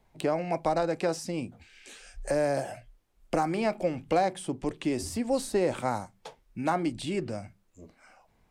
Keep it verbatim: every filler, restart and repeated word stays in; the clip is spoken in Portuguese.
que é uma parada que, assim, é, para mim é complexo, porque se você errar na medida,